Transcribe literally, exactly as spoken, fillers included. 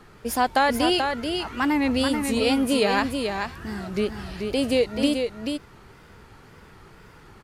wisata, wisata di, di mana maybe G N G ya. Nah, di di di di, di, di